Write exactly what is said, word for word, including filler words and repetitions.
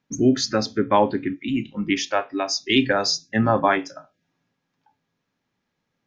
wuchs das bebaute Gebiet um die Stadt Las Vegas immer weiter.